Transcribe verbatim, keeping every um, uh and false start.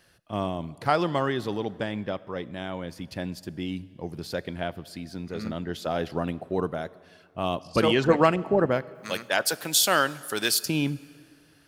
Um, Kyler Murray is a little banged up right now, as he tends to be over the second half of seasons as mm-hmm. an undersized running quarterback. Uh, but so, he is a running quarterback. Mm-hmm. Like, that's a concern for this team.